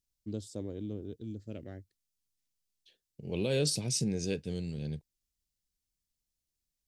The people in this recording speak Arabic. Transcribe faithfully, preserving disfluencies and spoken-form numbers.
ده السما، ايه اللي إيه اللي فرق معاك؟ والله يا اسطى حاسس اني زهقت منه يعني.